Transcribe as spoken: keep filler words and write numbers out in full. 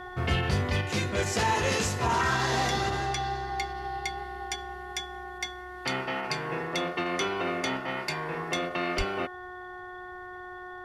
Keep her satisfied.